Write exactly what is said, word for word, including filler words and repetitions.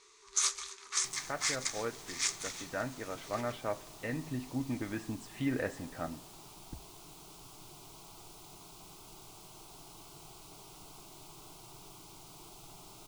Katja freut sich, dass sie dank ihrer Schwangerschaft endlich guten Gewissens viel essen kann.